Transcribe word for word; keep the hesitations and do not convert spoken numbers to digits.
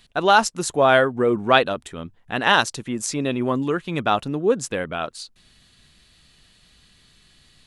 At last the squire rode right up to him, and asked if he had seen anyone lurking about in the woods thereabouts.